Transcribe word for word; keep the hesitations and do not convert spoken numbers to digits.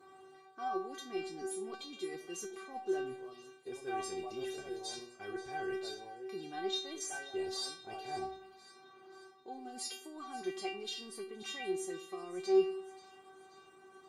Oh, water maintenance, and what do you do if there's a problem? If there is any defect, I repair it. Can you manage this? Yes, I can. Almost four hundred technicians have been trained so far, Eddie.